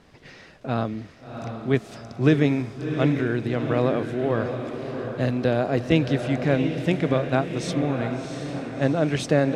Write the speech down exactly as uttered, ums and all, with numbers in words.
um, with living under the umbrella of war. And uh, I think if you can think about that this morning and understand